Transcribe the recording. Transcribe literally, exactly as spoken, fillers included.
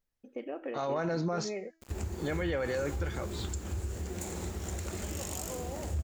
Este no, pero Ah, tienes bueno, que es más, escoger. yo me llevaría a Doctor House.